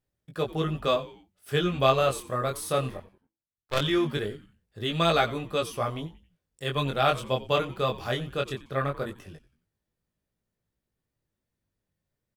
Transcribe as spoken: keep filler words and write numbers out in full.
କପୁରଙ୍କ ଫିଲ୍ମୱାଲାସ୍ ପ୍ରଡକ୍ସନ୍‌ର 'କଲିୟୁଗ୍'ରେ ରୀମା ଲାଗୂଙ୍କ ସ୍ୱାମୀ ଏବଂ ରାଜ ବବ୍ବରଙ୍କ ଭାଇଙ୍କ ଚିତ୍ରଣ କରିଥିଲେ ।